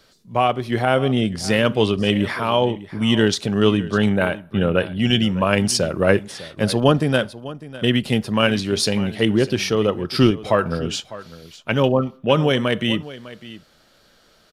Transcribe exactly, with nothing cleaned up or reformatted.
Bob, if you have any examples of maybe how leaders can really bring that, you know, that unity mindset, right? And so one thing that maybe came to mind as you were saying, hey, we have to show that we're truly partners. I know one one way might be